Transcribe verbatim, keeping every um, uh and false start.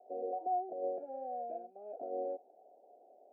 Am I under?